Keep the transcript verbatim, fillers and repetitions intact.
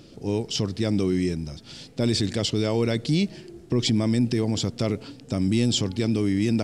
o sorteando viviendas. Tal es el caso de ahora aquí. Próximamente vamos a estar también sorteando viviendas